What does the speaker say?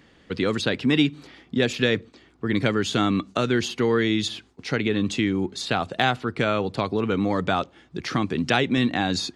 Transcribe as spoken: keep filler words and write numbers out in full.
At the Oversight Committee yesterday, we're going to cover some other stories. We'll try to get into South Africa. We'll talk a little bit more about the Trump indictment as